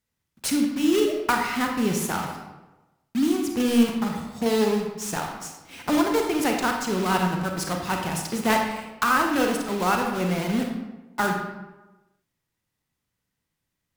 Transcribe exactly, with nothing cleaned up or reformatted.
To be our happiest self means being our whole selves. And one of the things I talk to a lot on the Purpose Girl podcast is that I've noticed a lot of women are